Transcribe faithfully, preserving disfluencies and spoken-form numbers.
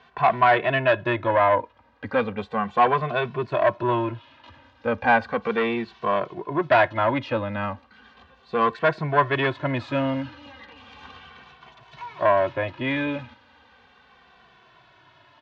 my internet did go out because of the storm, so I wasn't able to upload the past couple of days, but we're back now. We chilling now. So expect some more videos coming soon. Uh, thank you.